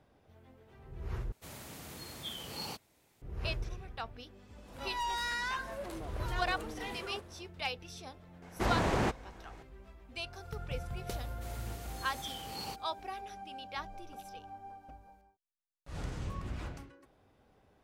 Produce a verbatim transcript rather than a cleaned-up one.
एथर topic fitness परामर्श देवे chief dietitian Swati पात्र। देखंतु प्रेस्क्रिप्शन आज अपराह्न तीन टा तीस रे।